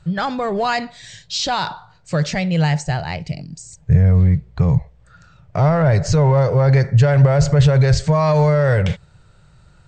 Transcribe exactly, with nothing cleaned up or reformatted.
number one shop for trendy lifestyle items. There we go. All right, so we'll, we'll get joined by our special guest forward.